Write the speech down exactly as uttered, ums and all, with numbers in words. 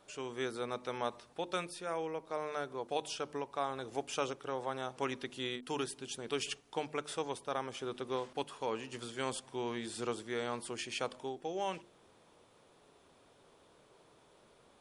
wiedzę na temat potencjału lokalnego, potrzeb lokalnych w obszarze kreowania polityki turystycznej. Dość kompleksowo staramy się do tego podchodzić w związku z rozwijającą się siatką połączeń.